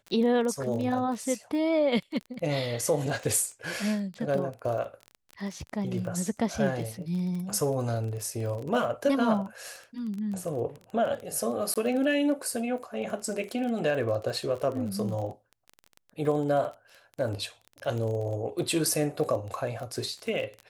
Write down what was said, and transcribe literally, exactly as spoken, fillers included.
いろいろ組そうなんみ合わせですよ。て、ええ、そうなんです。うん、ちょだからなんっとか、確かにいります。難しいですはい。ね。そうなんですよ。まあ、ただ、でも、うんうん。そう、まあ、そ、それぐらいの薬を開発できるのであれば、私は多分、そうんうん。の、いろんな、なんでしょう。あの、宇宙船とかも開発して、